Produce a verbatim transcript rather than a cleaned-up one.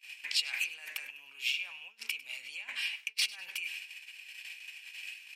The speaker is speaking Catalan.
I la tecnologia multimèdia és l'antídot.